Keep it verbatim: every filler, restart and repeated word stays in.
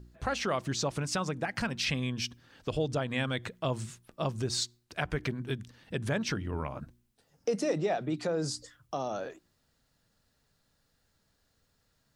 pressure off yourself. And it sounds like that kind of changed the whole dynamic of of this epic and, uh, adventure you were on. It did, yeah, because uh,